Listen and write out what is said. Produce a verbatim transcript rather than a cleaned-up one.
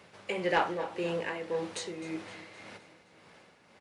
ended up not being able to